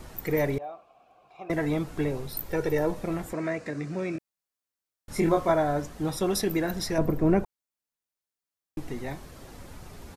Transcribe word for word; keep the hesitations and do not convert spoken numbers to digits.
crearía, generaría empleos. Trataría de buscar una forma de que el mismo dinero sirva para no solo servir a la sociedad, porque una cosa ¿ya?